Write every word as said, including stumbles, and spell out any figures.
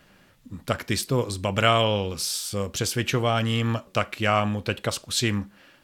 tak ty jsi to zbabral s přesvědčováním, tak já mu teďka zkusím